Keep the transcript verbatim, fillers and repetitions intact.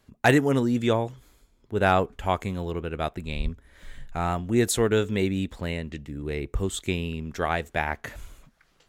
I didn't want to leave y'all without talking a little bit about the game. Um, we had sort of maybe planned to do a post-game drive back